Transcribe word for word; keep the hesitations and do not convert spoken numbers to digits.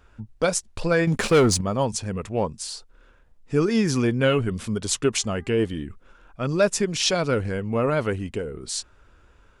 Best plainclothesman onto him at once. He'll easily know him from the description I gave you, and let him shadow him wherever he goes.